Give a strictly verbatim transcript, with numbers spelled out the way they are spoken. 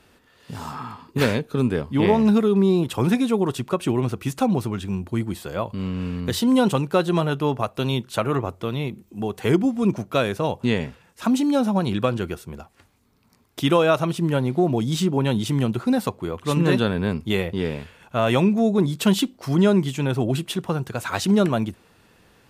야. 네, 그런데요. 이런 예. 흐름이 전 세계적으로 집값이 오르면서 비슷한 모습을 지금 보이고 있어요. 음. 그러니까 십 년 전까지만 해도 봤더니 자료를 봤더니 뭐 대부분 국가에서 예. 삼십 년 상환이 일반적이었습니다. 길어야 삼십 년이고 뭐 이십오 년, 이십 년도 흔했었고요. 그런데 십 년 전에는 예, 예. 아, 영국은 이천십구 년 기준에서 오십칠 퍼센트가 사십 년 만기.